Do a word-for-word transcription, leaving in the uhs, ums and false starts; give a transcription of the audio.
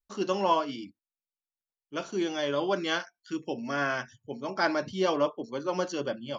คือต้องรออีก แล้วคือยังไง แล้ววันเนี้ย คือผมมา ผมต้องการมาเที่ยว แล้วผมก็จะต้องมาเจอแบบนี้เหรอ